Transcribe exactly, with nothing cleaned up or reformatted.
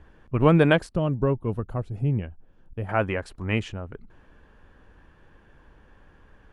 But when the next dawn broke over Cartagena, they had the explanation of it.